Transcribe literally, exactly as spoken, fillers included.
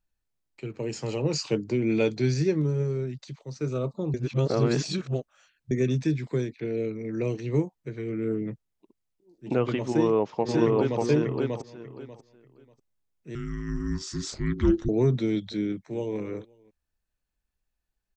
Que le Paris Saint-Germain serait le deux- la deuxième euh, équipe française à la prendre. Les Ah ouais, définitifs bon, égalité du coup avec euh, leurs rivaux, euh, le- l'équipe leurs de rivaux Marseille. euh, en France, Ouais, euh, en Marseille, français, ouais. Et ce serait bien pour eux de, de pouvoir euh,